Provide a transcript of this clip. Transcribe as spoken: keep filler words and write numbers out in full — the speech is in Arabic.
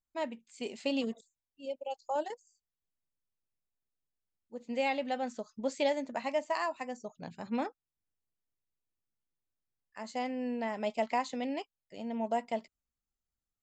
ما بتقفلي وتسيبيه يبرد خالص، وتنزلي عليه بلبن سخن. بصي لازم تبقى حاجة ساقعة وحاجة سخنة، فاهمة؟ عشان ما يكلكعش منك، لأن موضوع الكلكعة